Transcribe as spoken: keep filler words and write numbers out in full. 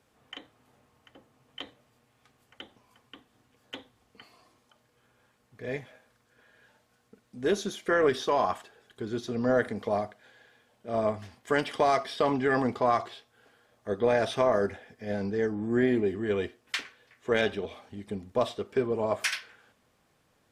Okay, this is fairly soft because it's an American clock. Uh, French clocks, some German clocks are glass hard, and they're really, really fragile. You can bust a pivot off